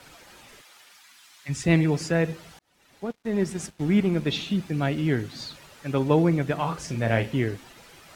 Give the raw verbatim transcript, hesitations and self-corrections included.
And Samuel said, "What then is this bleating of the sheep in my ears, and the lowing of the oxen that I hear?"